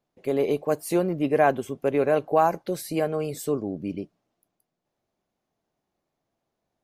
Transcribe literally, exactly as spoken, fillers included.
che le equazioni di grado superiore al quarto siano insolubili.